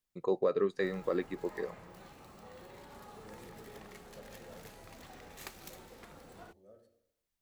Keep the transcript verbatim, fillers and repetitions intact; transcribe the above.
cinco cuatro, ¿usted en cuál equipo quedó? Jugar.